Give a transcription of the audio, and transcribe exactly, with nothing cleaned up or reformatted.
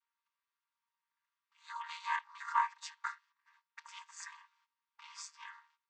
Юлия Михальчик. Птицы. Песня.